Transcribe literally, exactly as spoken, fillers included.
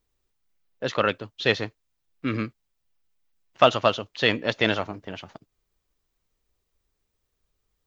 Es correcto, sí, sí. Ujú. Falso, falso. Sí, es, tienes razón, tienes razón.